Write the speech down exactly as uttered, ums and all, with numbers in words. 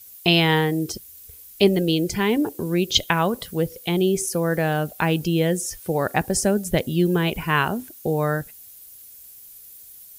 And in the meantime, reach out with any sort of ideas for episodes that you might have, or